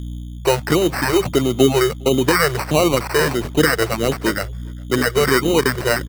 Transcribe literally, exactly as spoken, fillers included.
Konkreetse juhtumi puhul oli tegemist halvast looduskuritegude aktiga, mille korrigeerimisel